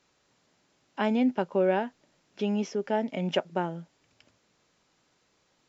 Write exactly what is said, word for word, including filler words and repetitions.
Onion Pakora Jingisukan and Jokbal